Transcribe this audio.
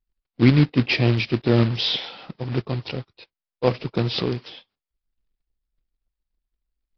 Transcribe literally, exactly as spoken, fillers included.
we need to change the terms of the contract or to cancel it.